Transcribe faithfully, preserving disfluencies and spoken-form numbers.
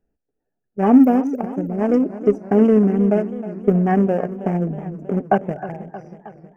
One boss of the valley is only member to Member of Parliament in upper house.